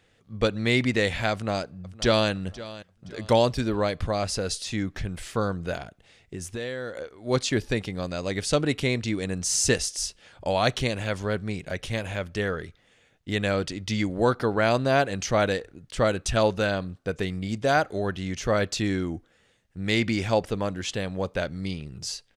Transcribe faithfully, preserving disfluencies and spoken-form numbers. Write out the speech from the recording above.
but maybe they have not done, gone through the right process to confirm that. Is there, what's your thinking on that? Like if somebody came to you and insists, oh, I can't have red meat, I can't have dairy, you know, do you work around that and try to try to tell them that they need that? Or do you try to maybe help them understand what that means?